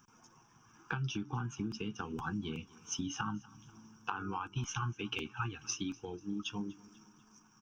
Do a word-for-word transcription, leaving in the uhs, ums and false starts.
跟住關小姐就玩嘢試衫，但話啲衫比其他人試過污糟